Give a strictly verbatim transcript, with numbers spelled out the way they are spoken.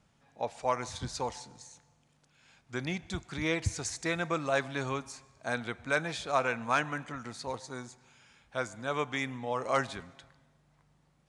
of forest resources. The need to create sustainable livelihoods and replenish our environmental resources has never been more urgent.